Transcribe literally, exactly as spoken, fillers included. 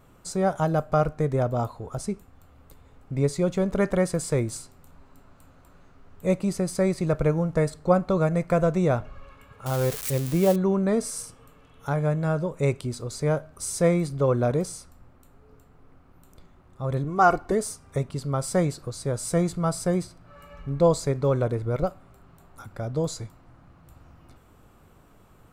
o sea, a la parte de abajo, así. dieciocho entre tres es seis. X es seis y la pregunta es, ¿cuánto gané cada día? A ver, el día lunes ha ganado X, o sea, seis dólares. Ahora el martes, X más seis, o sea, seis más seis, doce dólares, ¿verdad? Acá doce.